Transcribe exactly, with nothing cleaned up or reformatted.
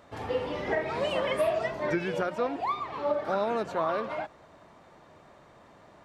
Did you touch them? Oh, I want to try.